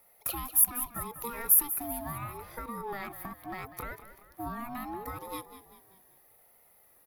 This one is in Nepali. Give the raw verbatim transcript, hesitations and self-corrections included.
ट्र्याक्सलाई ऐतिहासिक विवरणहरू मार्फत मात्र वर्णन गरिए।